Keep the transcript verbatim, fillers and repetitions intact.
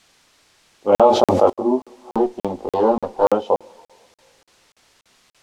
Real Santa Cruz fue quien creó el mejor eso.